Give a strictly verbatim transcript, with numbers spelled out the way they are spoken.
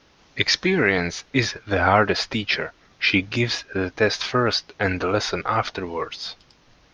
Experience is the hardest teacher; she gives the test first and the lesson afterwards.